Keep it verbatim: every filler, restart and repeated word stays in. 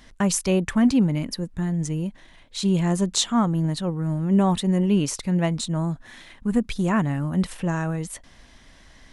I stayed twenty minutes with Pansy. She has a charming little room, not in the least conventional, with a piano and flowers.